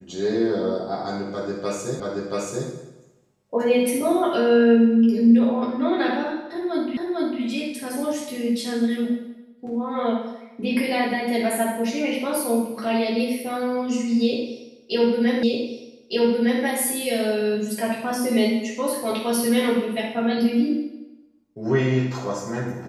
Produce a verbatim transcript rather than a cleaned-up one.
budget euh, à, à ne pas dépasser, pas dépasser. Honnêtement, euh, non, non, on n'a pas vraiment de, vraiment de budget. De toute façon, je te tiendrai au courant euh, dès que la date elle va s'approcher. Mais je pense qu'on pourra y aller fin juillet et on peut même, et on peut même passer euh, jusqu'à trois semaines. Je pense qu'en trois semaines, on peut faire pas mal de villes. Oui, trois semaines,